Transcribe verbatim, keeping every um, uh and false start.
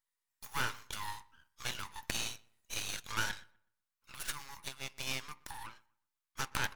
wang yo me lubogi i yot man nongo i wi pye mapol mapat.